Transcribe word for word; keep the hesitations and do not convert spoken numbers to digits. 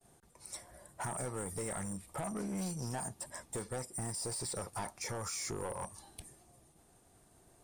However, they are probably not direct ancestors of Achauxhuo.